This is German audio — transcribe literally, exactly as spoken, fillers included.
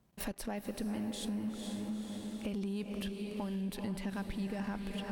verzweifelte Menschen erlebt und in Therapie gehabt.